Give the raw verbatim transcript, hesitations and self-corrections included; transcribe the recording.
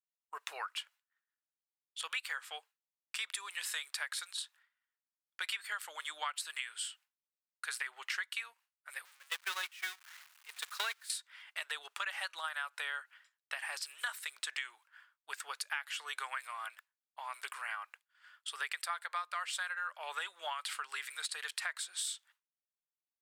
report. So be careful. Keep doing your thing, Texans. But keep careful when you watch the news, because they will trick you, and they will manipulate you into clicks, and they will put a headline out there that has nothing to do with what's actually going on on the ground. So they can talk about our senator all they want for leaving the state of Texas,